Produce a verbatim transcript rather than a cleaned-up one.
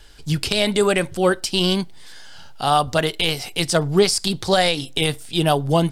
You can do it in fourteen, uh, but it, it, it's a risky play if, you know, one